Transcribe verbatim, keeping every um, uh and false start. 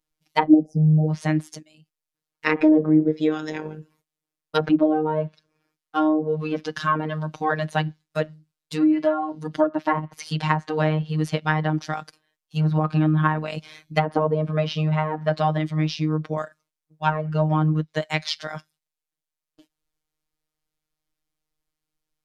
That makes more sense to me. I can agree with you on that one. But people are like, oh, well, we have to comment and report. And it's like, but do you though? Report the facts. He passed away. He was hit by a dump truck. He was walking on the highway. That's all the information you have. That's all the information you report. Why go on with the extra?